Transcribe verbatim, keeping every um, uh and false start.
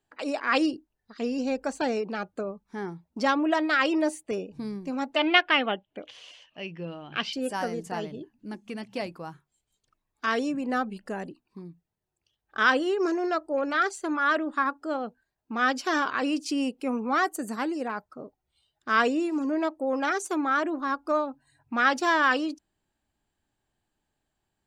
आई आई आई हे कसं आहे नातं, हा ज्या मुलांना आई नसते हम्म. तेव्हा त्यांना काय वाटतं, ऐक अशी एक चालेल कविता आहे चालेल ही. नक्की नक्की ऐकवा. आई विना भिकारी. हम्म. आई म्हणून कोणास मारू हाक, माझ्या आईची केव्हाच झाली राख. आई म्हणून कोणास मारू हाक, माझ्या आई